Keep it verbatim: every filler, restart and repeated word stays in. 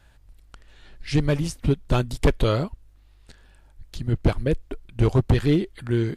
J'ai ma liste d'indicateurs qui me permettent de repérer le